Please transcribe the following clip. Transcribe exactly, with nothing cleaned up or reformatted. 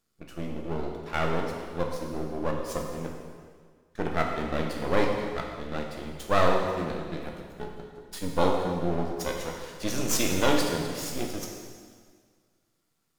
between the world powers. Obviously World War One was something that could have happened in nineteen oh eight, could have happened in nineteen twelve, you know, we had the, the, the two Balkan wars, et cetera. So he doesn't see it in those terms, he sees it as